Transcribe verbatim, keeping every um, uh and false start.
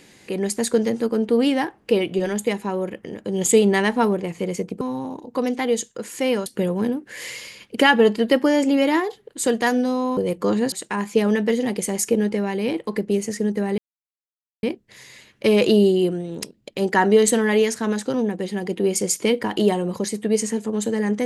que no estás contento con tu vida, que yo no estoy a favor, no, no soy nada a favor de hacer ese tipo de comentarios feos, pero bueno. Claro, pero tú te puedes liberar soltando de cosas hacia una persona que sabes que no te va a leer o que piensas que no te va a leer. eh, y mm, en cambio eso no lo harías jamás con una persona que tuvieses cerca y a lo mejor si tuvieses al famoso delante